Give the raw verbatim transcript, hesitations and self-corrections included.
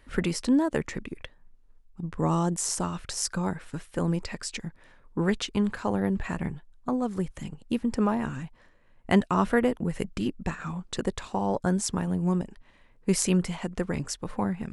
produced another tribute, a broad, soft scarf of filmy texture, rich in color and pattern, a lovely thing, even to my eye, and offered it with a deep bow to the tall, unsmiling woman, who seemed to head the ranks before him.